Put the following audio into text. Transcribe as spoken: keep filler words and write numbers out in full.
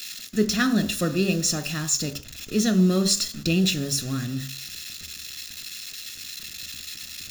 The talent for being sarcastic is a most dangerous one.